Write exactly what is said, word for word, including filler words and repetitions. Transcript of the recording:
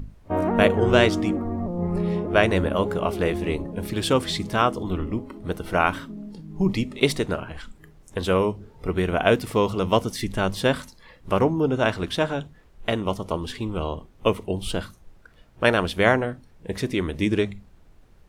Bij Onwijs Diep. Wij nemen elke aflevering een filosofisch citaat onder de loep met de vraag: hoe diep is dit nou eigenlijk? En zo proberen we uit te vogelen wat het citaat zegt, waarom we het eigenlijk zeggen en wat dat dan misschien wel over ons zegt. Mijn naam is Werner en ik zit hier met Diederik.